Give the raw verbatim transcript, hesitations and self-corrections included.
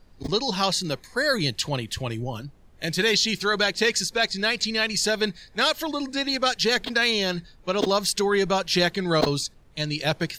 Little House on the Prairie in twenty twenty-one. And today's She Throwback takes us back to nineteen ninety-seven, not for a little ditty about Jack and Diane, but a love story about Jack and Rose and the epic